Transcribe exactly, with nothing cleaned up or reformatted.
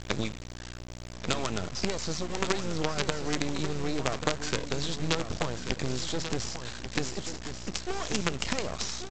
And we, no one knows. Yes, this is one of the reasons why I don't really even read about Brexit. There's just no point, because it's just this, this it's, it's not even chaos.